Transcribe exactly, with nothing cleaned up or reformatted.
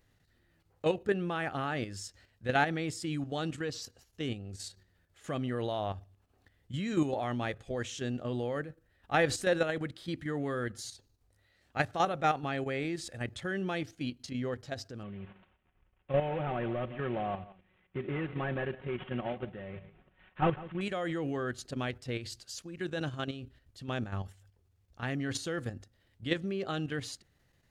Open my eyes that I may see wondrous things from your law. You are my portion, O Lord. I have said that I would keep your words. I thought about my ways, and I turned my feet to your testimony. Oh, how I love your law. It is my meditation all the day. How sweet are your words to my taste, sweeter than honey to my mouth. I am your servant. Give me understanding